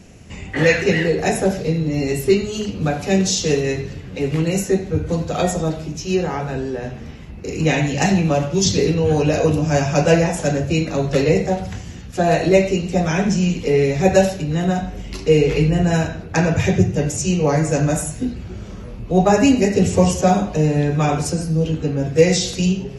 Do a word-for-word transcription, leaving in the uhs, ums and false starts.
لكن للاسف ان سني ما كانش مناسب، كنت اصغر كتير على ال يعني اهلي ما رضوش لانه لقوا انه هضيع سنتين او ثلاثه، فلكن كان عندي هدف ان انا ان انا انا بحب التمثيل وعايزه امثل. وبعدين جت الفرصه مع الاستاذ نور الدمرداش في